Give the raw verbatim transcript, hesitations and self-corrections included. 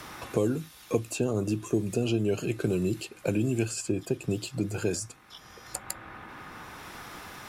Paul obtient un diplôme d'ingénieur économique à l'université technique de Dresde.